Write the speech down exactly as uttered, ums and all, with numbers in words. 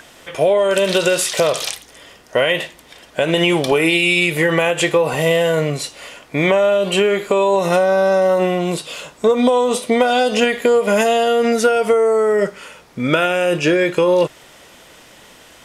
Pour it into this cup, right? And then you wave your magical hands. Magical hands, the most magic of hands ever. Magical